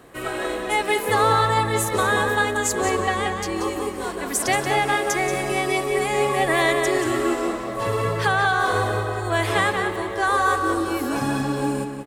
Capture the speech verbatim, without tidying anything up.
Every thought, every smile finds its way back to you. Every step that I take, anything that I do, oh, I haven't forgotten you.